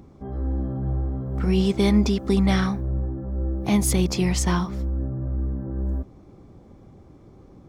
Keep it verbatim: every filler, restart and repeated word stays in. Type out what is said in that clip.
Breathe in deeply now and say to yourself,